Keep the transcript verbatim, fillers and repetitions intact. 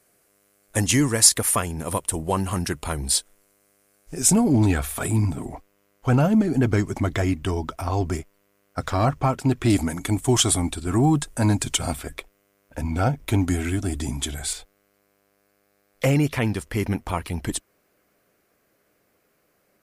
And you risk a fine of up to one hundred pounds. It's not only a fine, though. When I'm out and about with my guide dog, Albie, a car parked on the pavement can force us onto the road and into traffic. And that can be really dangerous. Any kind of pavement parking puts